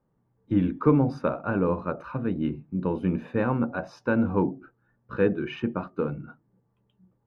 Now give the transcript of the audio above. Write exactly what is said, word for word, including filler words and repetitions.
Il commença alors à travailler dans une ferme à Stanhope, près de Shepparton.